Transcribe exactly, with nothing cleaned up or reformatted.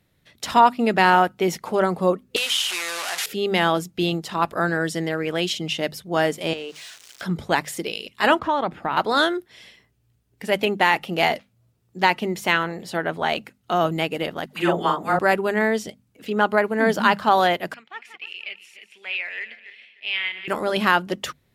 talking about this quote-unquote issue of females being top earners in their relationships was a complexity. I don't call it a problem because I think that can get that can sound sort of like, oh, negative, like we don't want more breadwinners, female breadwinners. Mm-hmm. I call it a complexity. It's it's layered, and we don't really have the tools